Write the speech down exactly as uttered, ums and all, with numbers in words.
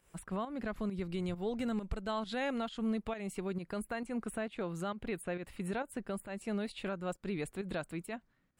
Москва, у микрофона Евгения Волгина. Мы продолжаем. Наш умный парень сегодня Константин Косачев, зампред Совета Федерации. Константин, ну и вчера вас приветствует. Здравствуйте.